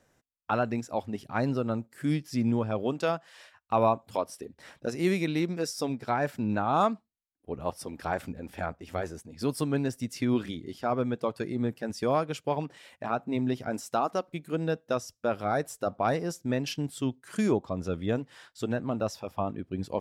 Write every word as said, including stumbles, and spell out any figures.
allerdings auch nicht ein, sondern kühlt sie nur herunter, aber trotzdem. Das ewige Leben ist zum Greifen nah oder auch zum Greifen entfernt, ich weiß es nicht. So zumindest die Theorie. Ich habe mit Doktor Emil Kensiora gesprochen. Er hat nämlich ein Startup gegründet, das bereits dabei ist, Menschen zu kryokonservieren. So nennt man das Verfahren übrigens